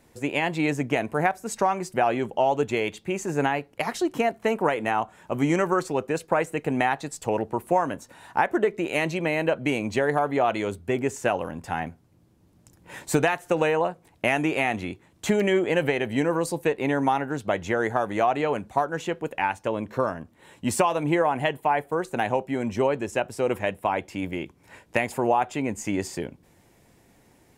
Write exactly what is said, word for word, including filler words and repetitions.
The Angie is, again, perhaps the strongest value of all the J H pieces, and I actually can't think right now of a Universal at this price that can match its total performance. I predict the Angie may end up being Jerry Harvey Audio's biggest seller in time. So that's the Layla and the Angie, two new innovative Universal Fit in-ear monitors by Jerry Harvey Audio in partnership with Astel and Kern. You saw them here on HeadFi First, and I hope you enjoyed this episode of HeadFi T V. Thanks for watching, and see you soon.